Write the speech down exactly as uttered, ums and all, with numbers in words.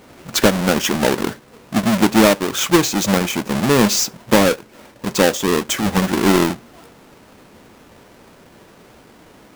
It's got a nicer motor. You can get the Opel Swiss is nicer than this, but it's also a two hundred or